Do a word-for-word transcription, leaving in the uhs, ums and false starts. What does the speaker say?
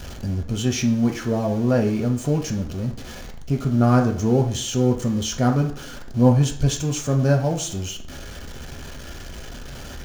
In the position which Raoul lay, unfortunately, he could neither draw his sword from the scabbard nor his pistols from their holsters.